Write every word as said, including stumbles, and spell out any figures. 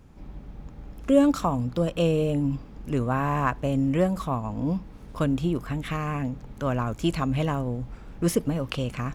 เรื่องของตัวเองหรือว่าเป็นเรื่องของคนที่อยู่ข้างๆตัวเราที่ทำให้เรารู้สึกไม่โอเคคะ